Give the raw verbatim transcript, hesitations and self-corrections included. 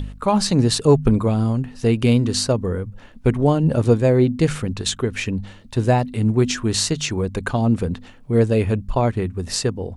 Crossing this open ground, they gained a suburb, but one of a very different description to that in which was situate the convent where they had parted with Sybil.